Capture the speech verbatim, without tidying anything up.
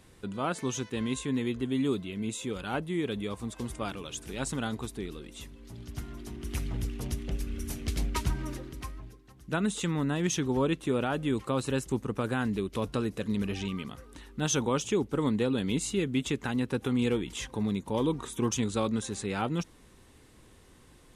Od vas slušate emisiju Nevidljivi ljudi, emisiju o radiju i radiofonskom stvaralaštvu. Ja sam Ranko Stojilović. Danas ćemo najviše govoriti o radiju kao sredstvu propagande u totalitarnim režimima. Naša gošća u prvom delu emisije biće Tanja Tatomirović, komunikolog, stručnjak za odnose sa javnošću,